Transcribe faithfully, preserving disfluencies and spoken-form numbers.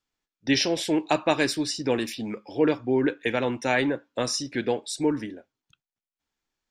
Des chansons apparaissent aussi dans les films Rollerball et Valentine ainsi que dans Smallville.